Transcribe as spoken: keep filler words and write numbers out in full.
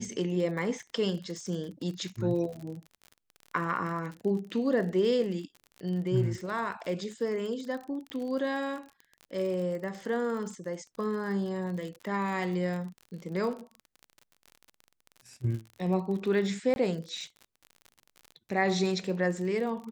ele é mais quente, assim, e Mas tipo, a, a cultura dele, hum, deles lá é diferente da cultura é, da França, da Espanha, da Itália, entendeu? sim. É uma cultura diferente. Pra gente que é brasileiro, é uma